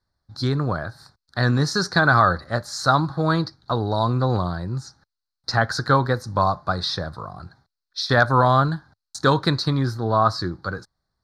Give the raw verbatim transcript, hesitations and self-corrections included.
begin with, and this is kind of hard, at some point along the lines, Texaco gets bought by Chevron. Chevron still continues the lawsuit, but at